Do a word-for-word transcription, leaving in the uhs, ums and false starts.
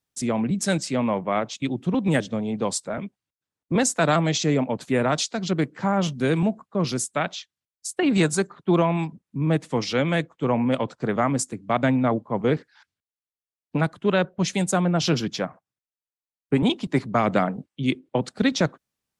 ją licencjonować i utrudniać do niej dostęp, my staramy się ją otwierać tak, żeby każdy mógł korzystać z tej wiedzy, którą my tworzymy, którą my odkrywamy, z tych badań naukowych, na które poświęcamy nasze życia. Wyniki tych badań i odkrycia,